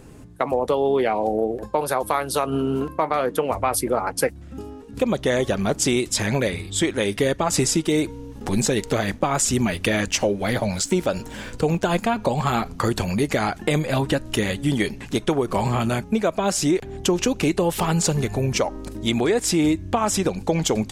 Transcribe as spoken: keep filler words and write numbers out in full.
咁我都有幫手翻新翻返去中華巴士個顏色。今日嘅人物誌請嚟雪梨嘅巴士司機，本身亦都係巴士迷嘅曹偉雄 Stephen， 同大家講下佢同呢架 M L 一 嘅淵源，亦都會講下啦呢架巴士做咗幾多翻新嘅工作，而每一次巴士同公眾